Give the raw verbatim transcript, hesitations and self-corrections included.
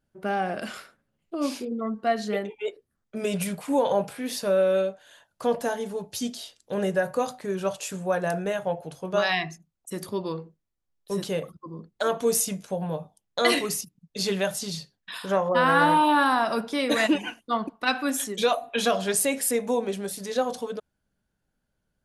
Pas, ok, non, pas Mais, gêne. mais- mais du coup, en plus, euh, quand tu arrives au pic, on est d'accord que genre tu vois la mer en contrebas. Ouais, c'est trop beau. C'est Ok, trop, trop beau. impossible pour moi. Impossible. J'ai le vertige. Genre, euh, Ah, ok, ouais. Non, pas possible. genre, genre, je sais que c'est beau, mais je me suis déjà retrouvée